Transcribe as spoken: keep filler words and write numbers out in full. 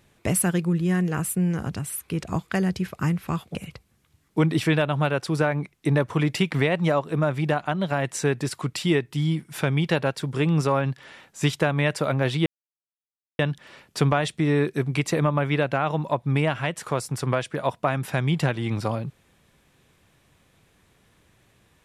besser regulieren lassen. Das geht auch relativ einfach. Geld. Und ich will da nochmal dazu sagen, in der Politik werden ja auch immer wieder Anreize diskutiert, die Vermieter dazu bringen sollen, sich da mehr zu engagieren. Zum Beispiel geht es ja immer mal wieder darum, ob mehr Heizkosten zum Beispiel auch beim Vermieter liegen sollen.